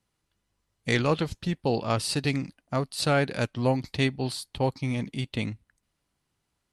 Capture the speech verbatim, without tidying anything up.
A lot of people are sitting outside at long tables talking and eating.